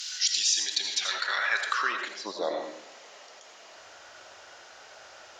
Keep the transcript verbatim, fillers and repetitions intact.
stieß sie mit dem Tanker Head Creek zusammen.